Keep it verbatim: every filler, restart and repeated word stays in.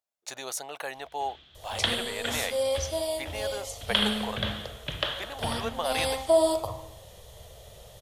കുറച്ച് ദിവസങ്ങൾ കഴിഞ്ഞപ്പോ ഭയങ്കര വേദനയായി. പിന്നെ അത് പെട്ടെന്ന് കുറഞ്ഞു. പിന്നെ മുഴുവൻ മാറിയത്.